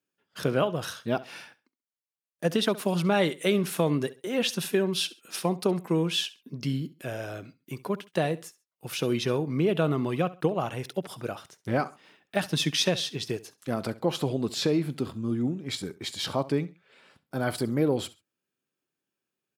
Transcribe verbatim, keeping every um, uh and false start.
Geweldig. Ja. Het is ook volgens mij een van de eerste films van Tom Cruise die uh, in korte tijd, of sowieso, meer dan een miljard dollar heeft opgebracht. Ja. Echt een succes is dit. Ja, want hij kostte honderdzeventig miljoen, is de, is de schatting. En hij heeft inmiddels